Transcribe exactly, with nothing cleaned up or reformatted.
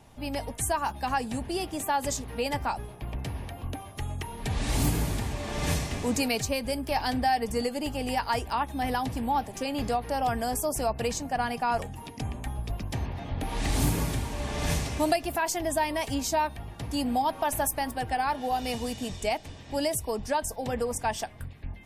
में उत्साह, कहा यूपीए की साजिश बेनकाब। ऊटी में छह दिन के अंदर डिलीवरी के लिए आई आठ महिलाओं की मौत, ट्रेनी डॉक्टर और नर्सों से ऑपरेशन कराने का आरोप। मुंबई की फैशन डिजाइनर ईशा की मौत पर सस्पेंस बरकरार, गोवा में हुई थी डेथ, पुलिस को ड्रग्स ओवरडोज का शक।